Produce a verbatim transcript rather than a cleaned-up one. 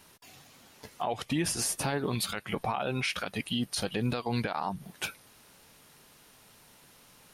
Auch dies ist Teil unserer globalen Strategie zur Linderung der Armut.